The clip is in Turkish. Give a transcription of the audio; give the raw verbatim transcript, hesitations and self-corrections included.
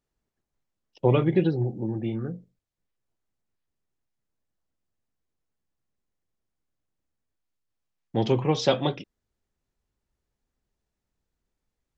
Sorabiliriz mutlu mu değil mi? Motocross yapmak